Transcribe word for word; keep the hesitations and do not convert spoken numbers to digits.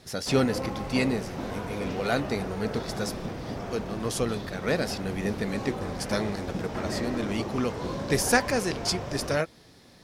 sensaciones que tú tienes en, en el volante en el momento que estás, bueno, no solo en carrera, sino evidentemente cuando están en la preparación del vehículo, te sacas del chip de estar